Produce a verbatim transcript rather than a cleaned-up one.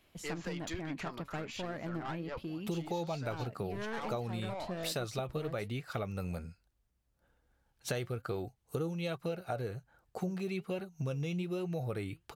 तुर्क बान्दाफोरखौ गावनि फिसाज्लाफोर बायदि खालामदोंमोन, जायफोरखौ रौनियाफोर आरो खुंगिरिफोर मोन्नैनिबो महरै